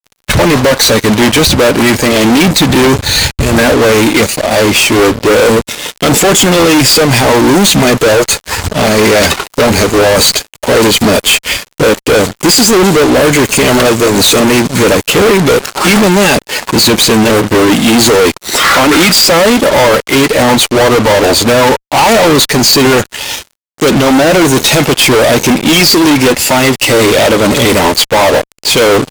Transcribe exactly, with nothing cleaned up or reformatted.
twenty bucks, I can do just about anything I need to do, and that way, if I should uh, unfortunately somehow lose my belt, I uh, won't have lost quite as much. But uh, this is a little bit larger camera than the Sony that I carry, but even that zips in there very easily. On each side are eight ounce water bottles. Now, I always consider that no matter the temperature, I can easily get five K out of an eight ounce bottle. So